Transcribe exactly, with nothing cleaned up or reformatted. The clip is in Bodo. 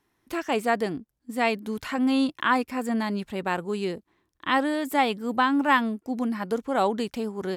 थाखाय जादों, जाय दुथाङै आय खाजोनानिफ्राय बारग'यो आरो जाय गोबां रां गुबुन हादोरफोराव दैथायहरो।